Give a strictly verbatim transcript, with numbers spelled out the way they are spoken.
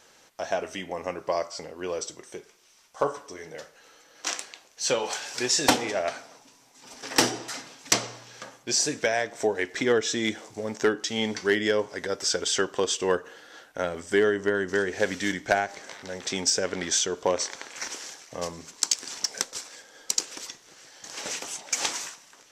I had a V one hundred box and I realized it would fit perfectly in there. So this is the uh, this is a bag for a P R C one thirteen radio. I got this at a surplus store. Uh, very, very, very heavy duty pack, nineteen seventies surplus. Um,